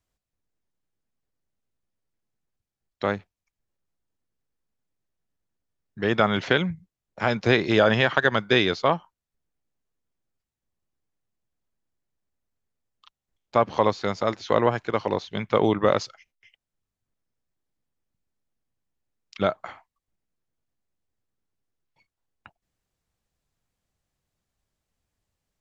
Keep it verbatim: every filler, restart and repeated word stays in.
طيب، بعيد عن الفيلم. ها، انت هي- يعني هي حاجة مادية صح؟ طب خلاص، انا سألت سؤال واحد كده، خلاص انت قول بقى، اسأل. لا.